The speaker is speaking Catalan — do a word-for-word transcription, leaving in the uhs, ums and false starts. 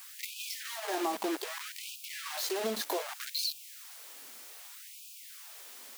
amb el control d'informació dins coves.